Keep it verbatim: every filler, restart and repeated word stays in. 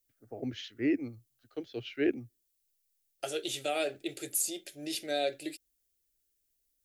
Warum Schweden? Du kommst aus Schweden. Also ich war im Prinzip nicht mehr glücklich